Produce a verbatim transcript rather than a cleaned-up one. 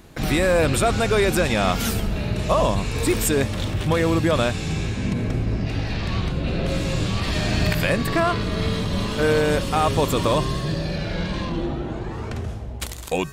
Wiem, żadnego jedzenia. O, chipsy. Moje ulubione. Wędka? Yy, a po co to?